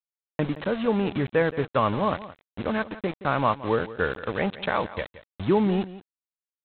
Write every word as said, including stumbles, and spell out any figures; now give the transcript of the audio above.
And because you'll meet your therapist online, you don't have to take time off work or arrange childcare. You'll meet